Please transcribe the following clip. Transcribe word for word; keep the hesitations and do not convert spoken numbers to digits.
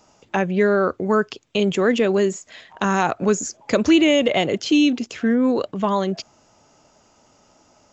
of your work in Georgia was uh, was completed and achieved through volunteering.